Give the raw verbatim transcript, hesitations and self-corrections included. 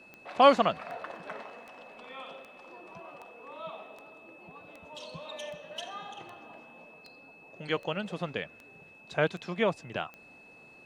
파울 선언. 공격권은 조선대. 자유투 두 개였습니다.